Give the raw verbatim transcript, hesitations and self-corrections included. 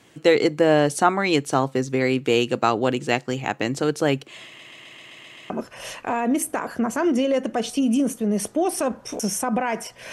There, the summary itself is very vague about what exactly happened. So it's like... местах. На самом деле это почти единственный способ собрать